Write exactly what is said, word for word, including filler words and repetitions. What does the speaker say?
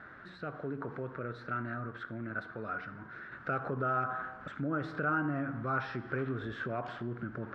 sa koliko potpore od strane Europske unije raspolažemo. Tako da s moje strane vaši prijedlozi su apsolutno potpuno